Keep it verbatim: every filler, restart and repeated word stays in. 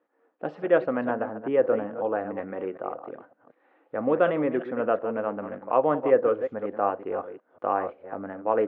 Tässä videossa mennään tähän tietoinen oleminen meditaatioon. Ja muita nimityksiä, mitä tunnetaan tämmöinen avoin tietoisuusmeditaatio tai tämmöinen valittu